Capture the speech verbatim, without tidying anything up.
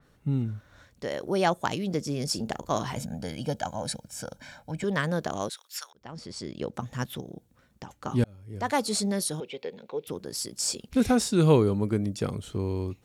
嗯，对，为要怀孕的这件事情祷告还什么的一个祷告手册，我就拿那个祷告手册，我当时是有帮他做祷告， yeah, yeah. 大概就是那时候觉得能够做的事情。那他事后有没有跟你讲说